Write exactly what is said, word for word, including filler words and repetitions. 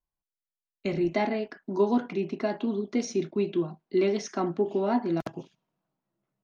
Herritarrek gogor kritikatu dute zirkuitua, legez kanpokoa delako.